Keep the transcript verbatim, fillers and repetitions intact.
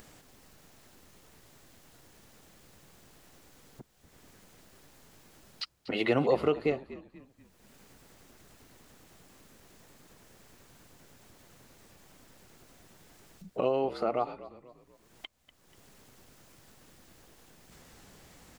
مش جنوب افريقيا؟ اه بصراحة.